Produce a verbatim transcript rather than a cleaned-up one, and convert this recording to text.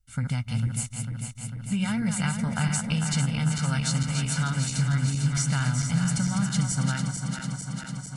For decades, the Iris Apple X H and M collection pays homage to her unique style and is to launch and select.